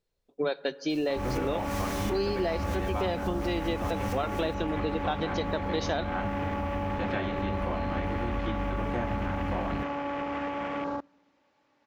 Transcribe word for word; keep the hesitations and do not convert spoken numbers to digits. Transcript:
পুরো একটা চিল লাইফ ছিল। ওই লাইফটা থেকে এখন যে যে একটা ওয়ার্ক লাইফের মধ্যে যে কাজের যে একটা প্রেশার। จะใจเย็นๆก่อนไหมค่อยๆคิดแล้วก็แก้ปัญหาก่อน